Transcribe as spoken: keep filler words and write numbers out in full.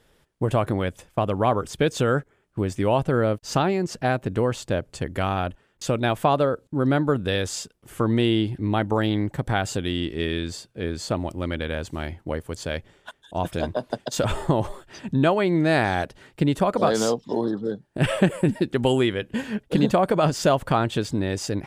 We're talking with Father Robert Spitzer, who is the author of Science at the Doorstep to God. So now, Father, remember this. For me, my brain capacity is is somewhat limited, as my wife would say often. So knowing that, can you talk about... I know, believe it. Believe it. Can you talk about self-consciousness and